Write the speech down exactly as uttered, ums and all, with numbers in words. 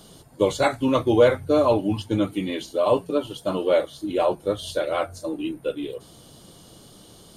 Dels arcs d'una coberta, alguns tenen finestra, altres estan oberts i altres cegats en l'interior.